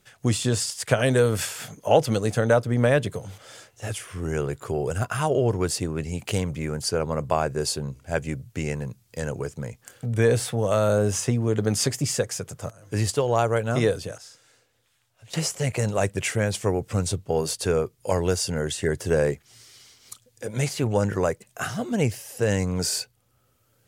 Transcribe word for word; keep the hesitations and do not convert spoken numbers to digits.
which just kind of ultimately turned out to be magical. That's really cool. And how old was he when he came to you and said, I want to buy this and have you be in, in, in it with me? This was, he would have been sixty-six at the time. Is he still alive right now? He is, yes. I'm just thinking like the transferable principles to our listeners here today. It makes you wonder, like, how many things